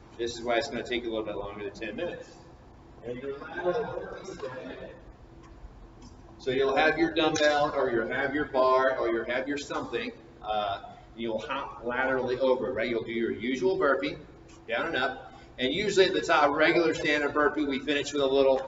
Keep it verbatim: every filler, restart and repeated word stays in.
This is why it's going to take a little bit longer than ten minutes. And your lateral extend. So you'll have your dumbbell, or you'll have your bar, or you'll have your something. Uh, you'll hop laterally over, right? You'll do your usual burpee, down and up. And usually at the top regular standard burpee, we finish with a little